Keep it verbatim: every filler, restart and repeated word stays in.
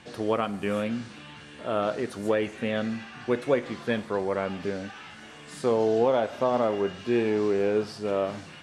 To what I'm doing, uh, it's way thin. It's way too thin for what I'm doing. So what I thought I would do is uh,